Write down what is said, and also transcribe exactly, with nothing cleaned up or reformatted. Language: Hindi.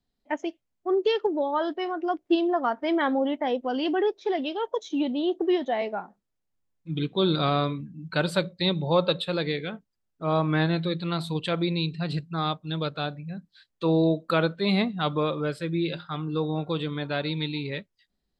ऐसे ही। उनके एक वॉल पे मतलब थीम लगाते हैं मेमोरी टाइप वाली, ये बड़ी अच्छी लगेगा, कुछ यूनिक भी हो जाएगा। बिल्कुल अ, कर सकते हैं, बहुत अच्छा लगेगा। अ, मैंने तो इतना सोचा भी नहीं था जितना आपने बता दिया। तो करते हैं अब। वैसे भी हम लोगों को जिम्मेदारी मिली है,